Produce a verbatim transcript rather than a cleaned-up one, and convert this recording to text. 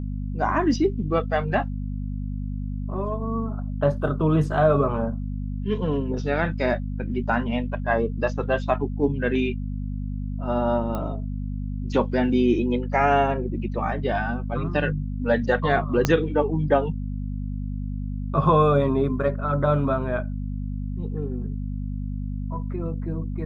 Nggak ada sih buat Pemda. Oh, tes tertulis aja bang ya. Mm-mm, maksudnya kan kayak ter- ditanyain terkait dasar-dasar hukum dari eh, job yang diinginkan gitu-gitu aja. Paling ntar Hmm. belajarnya belajar Oh, undang-undang. oh ini breakdown bang ya. Mm-mm. Oke oke oke.